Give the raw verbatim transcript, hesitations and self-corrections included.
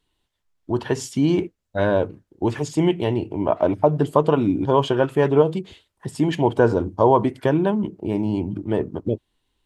وتحسيه آه وتحسيه م- يعني م- لحد الفترة اللي هو شغال فيها دلوقتي، تحسيه مش مبتذل، هو بيتكلم يعني م- م-